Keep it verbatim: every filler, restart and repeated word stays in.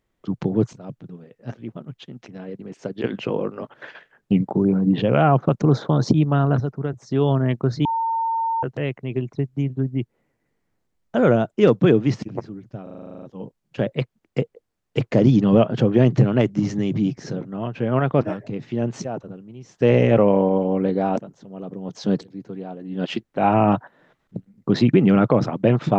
gruppo WhatsApp dove arrivano centinaia di messaggi al giorno in cui uno dice ah, ho fatto lo sfondo, sì, ma la saturazione, così, la tecnica, il tre D, il due D. Allora, io poi ho visto il risultato, cioè è, è- è carino, però, cioè, ovviamente non è Disney Pixar, no? Cioè è una cosa Eh, che è finanziata dal ministero, legata insomma alla promozione territoriale di una città, così, quindi è una cosa ben fatta.